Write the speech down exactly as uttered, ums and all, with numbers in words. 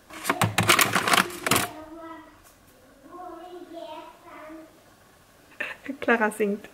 Clara singt.